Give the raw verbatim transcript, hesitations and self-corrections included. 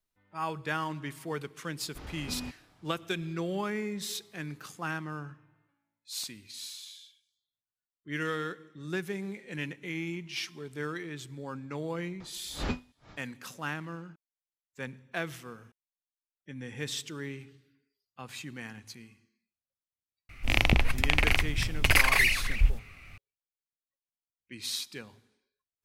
Bow down before the Prince of Peace. Let the noise and clamor cease. We are living in an age where there is more noise and clamor than ever in the history of humanity. The invitation of God is simple. Be still